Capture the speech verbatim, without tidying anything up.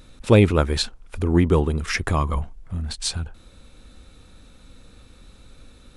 Slave levies for the rebuilding of Chicago, Ernest said.